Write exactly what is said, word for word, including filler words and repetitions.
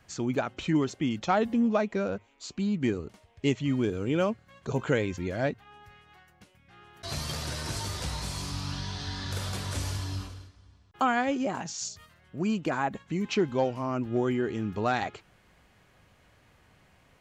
So we got pure speed. Try to do like a speed build, if you will, you know? Go crazy, all right? All right, yes. We got Future Gohan Warrior in black.